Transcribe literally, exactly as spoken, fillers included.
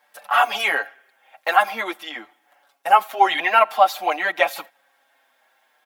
I'm here, and I'm here with you, and I'm for you, and you're not a plus one, you're a guest of